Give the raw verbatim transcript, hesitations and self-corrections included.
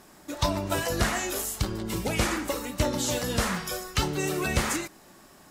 All my life, waiting for redemption.